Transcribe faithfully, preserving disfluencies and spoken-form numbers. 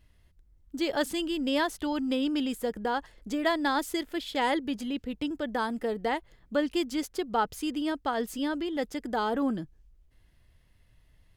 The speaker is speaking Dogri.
जे असें गी नेहा स्टोर नेईं मिली सकदा जेह्ड़ा ना सिर्फ शैल बिजली फिटिंग प्रदान करदा ऐ बल्के जिस च बापसी दियां पालसियां बी लचकदार होन।